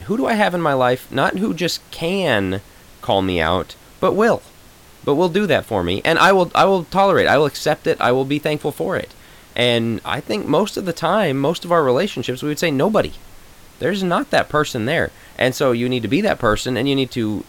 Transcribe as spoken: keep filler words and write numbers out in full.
Who do I have in my life, not who just can call me out, but will. But will do that for me, and I will I will tolerate it. I will accept it. I will be thankful for it. And I think most of the time, most of our relationships, we would say nobody. There's not that person there. And so you need to be that person, and you need to